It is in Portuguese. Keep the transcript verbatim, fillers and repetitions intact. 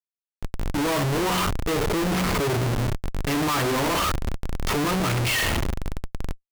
O amor é como fogo, é maior, fuma mais.